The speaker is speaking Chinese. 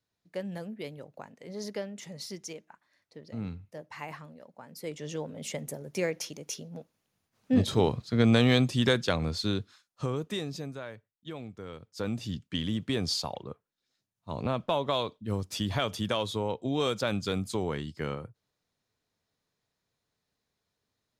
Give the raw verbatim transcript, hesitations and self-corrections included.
跟能源有关的，就是跟全世界吧，对不对？嗯，的排行有关，所以就是我们选择了第二题的题目。嗯、没错，这个能源题在讲的是核电现在用的整体比例变少了。好，那报告有提还有提到说，乌俄战争作为一个